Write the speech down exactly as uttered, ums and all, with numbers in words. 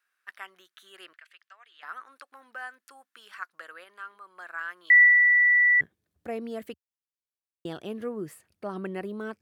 akan dikirim ke Victoria untuk membantu pihak berwenang memerangi. Premier Victoria Andrews telah menerima